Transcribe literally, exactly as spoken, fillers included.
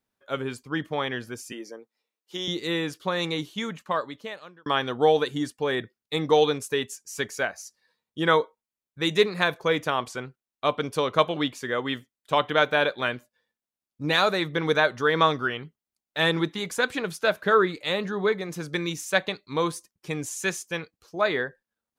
of his three-pointers this season. He is playing a huge part. We can't undermine the role that he's played in Golden State's success. You know, they didn't have Klay Thompson up until a couple weeks ago. We've talked about that at length. Now they've been without Draymond Green. And with the exception of Steph Curry, Andrew Wiggins has been the second most consistent player